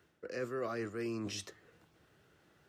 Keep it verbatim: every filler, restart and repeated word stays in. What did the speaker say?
Wherever I ranged.